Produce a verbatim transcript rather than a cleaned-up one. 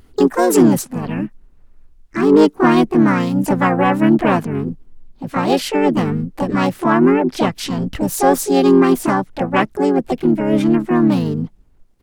In closing this letter, I may quiet the minds of our reverend brethren if I assure them that my former objection to associating myself directly with the conversion of Romaine